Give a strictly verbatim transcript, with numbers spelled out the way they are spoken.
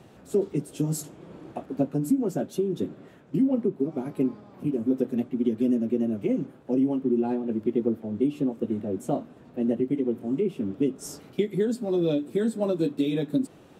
So it's just, uh, the consumers are changing. Do you want to go back and redevelop the connectivity again and again and again, or you want to rely on a repeatable foundation of the data itself? And that repeatable foundation wins. Here, here's one of the here's one of the data concerns.